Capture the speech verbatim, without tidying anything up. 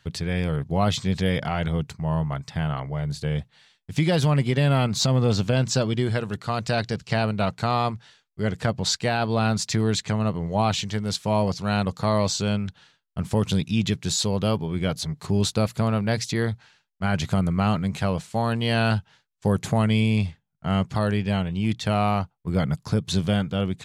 but today, or Washington today, Idaho tomorrow, Montana on Wednesday. If you guys want to get in on some of those events that we do, head over to contact at the cabin dot com. We got a couple Scablands tours coming up in Washington this fall with Randall Carlson. Unfortunately, Egypt is sold out, but we got some cool stuff coming up next year. Magic on the Mountain in California, four twenty uh, party down in Utah. We got an Eclipse event that'll be